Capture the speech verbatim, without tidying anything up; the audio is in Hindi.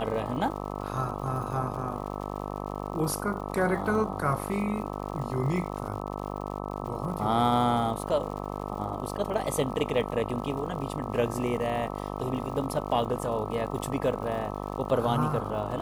रहा है ना। हाँ हाँ हाँ हाँ, उसका कैरेक्टर काफी यूनिक था, बहुत यूनिक। हाँ उसका हाँ उसका थोड़ा एसेंट्रिक कैरेक्टर है, क्योंकि वो ना बीच में ड्रग्स ले रहा है तो बिल्कुल एकदम सा पागल सा हो गया, कुछ भी कर रहा है, वो परवाह नहीं कर हाँ रहा है ना।